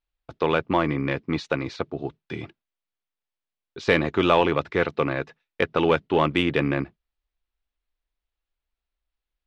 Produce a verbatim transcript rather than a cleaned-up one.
Eivät olleet maininneet, mistä niissä puhuttiin. Sen he kyllä olivat kertoneet, että luettuaan viidennen